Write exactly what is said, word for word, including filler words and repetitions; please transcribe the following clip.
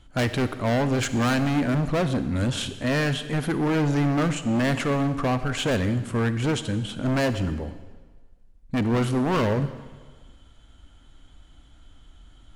I took all this grimy unpleasantness as if it were the most natural and proper setting for existence imaginable. It was the world,